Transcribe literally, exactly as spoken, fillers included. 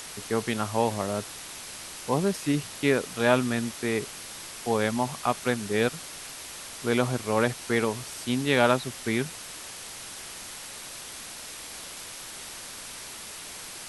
¿Qué opinas vos, verdad? ¿Vos decís que realmente podemos aprender de los errores pero sin llegar a sufrir?